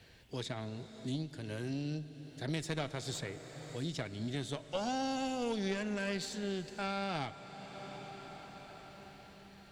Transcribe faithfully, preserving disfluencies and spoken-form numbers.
我想您可能还没猜到他是谁，我一讲您一定说哦，原来是他。